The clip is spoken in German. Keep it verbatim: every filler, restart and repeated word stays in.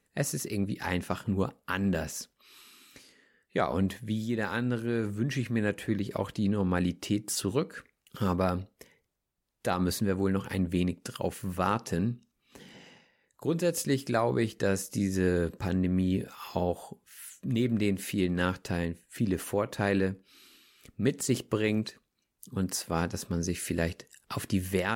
Es ist irgendwie einfach nur anders. Ja, und wie jeder andere wünsche ich mir natürlich auch die Normalität zurück, aber da müssen wir wohl noch ein wenig drauf warten. Grundsätzlich glaube ich, dass diese Pandemie auch neben den vielen Nachteilen viele Vorteile mit sich bringt. Und zwar, dass man sich vielleicht auf die Werte